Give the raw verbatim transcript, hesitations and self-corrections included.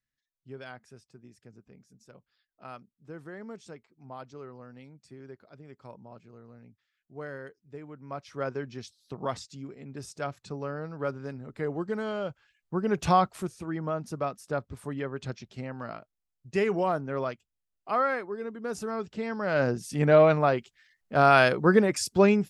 you have access to these kinds of things. And so um, they're very much like modular learning too. They, I think they call it modular learning, where they would much rather just thrust you into stuff to learn rather than, okay, we're going to, we're going to talk for three months about stuff before you ever touch a camera. Day one, they're like, all right, we're going to be messing around with cameras, you know, and like, uh, we're going to explain